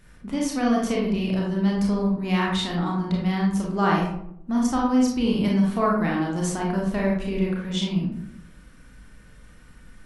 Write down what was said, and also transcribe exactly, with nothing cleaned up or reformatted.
This relativity of the mental reaction on the demands of life must always be in the foreground of the psychotherapeutic regime.